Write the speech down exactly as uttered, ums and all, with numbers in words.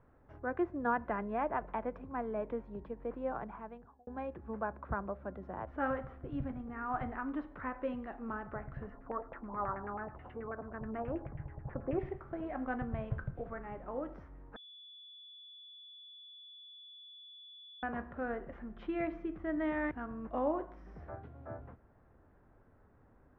Work is not done yet. I'm editing my latest YouTube video on having homemade rhubarb crumble for dessert. So it's the evening now and I'm just prepping my breakfast for tomorrow. And I wanted to show you what I'm going to make. So basically I'm going to make overnight oats. I'm going to put some chia seeds in there, some oats,